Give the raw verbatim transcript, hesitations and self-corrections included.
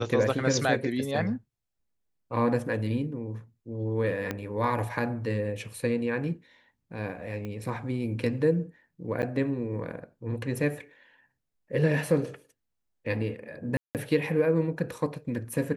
انت تبقى قصدك في ناس كذا سايكل في مقدمين يعني؟ السنة. اه ناس مقدمين و- ويعني واعرف حد شخصيا يعني، آه يعني صاحبي جدا، وقدم و- وممكن يسافر. ايه اللي هيحصل يعني؟ ده تفكير حلو قوي، ممكن تخطط انك تسافر